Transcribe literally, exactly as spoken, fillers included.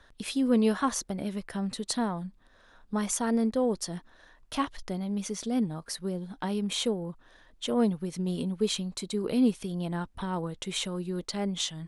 If you and your husband ever come to town, my son and daughter, Captain and Missus Lennox, will, I am sure, join with me in wishing to do anything in our power to show you attention.